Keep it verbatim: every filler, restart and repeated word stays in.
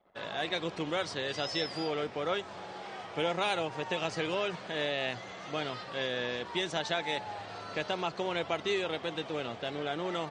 Hay que acostumbrarse, es así el fútbol hoy por hoy, pero es raro, festejas el gol, eh, bueno, eh, piensa ya que, que estás más cómodo en el partido y de repente bueno, te anulan uno.